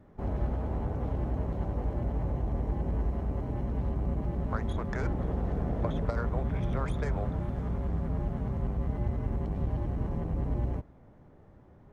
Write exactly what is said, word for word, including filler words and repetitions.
Brakes look good. Much better. Voltages are stable.